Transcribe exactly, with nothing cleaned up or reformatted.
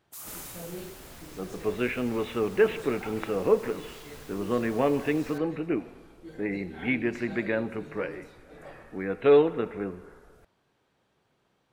But the position was so desperate and so hopeless, there was only one thing for them to do. They immediately began to pray. We are told that with